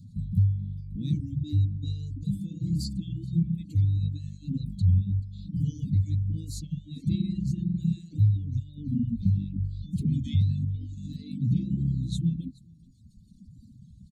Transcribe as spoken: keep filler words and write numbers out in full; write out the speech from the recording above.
We remember the first time we drove out of town, full of reckless ideas in that old Holden van, through the Adelaide hills with a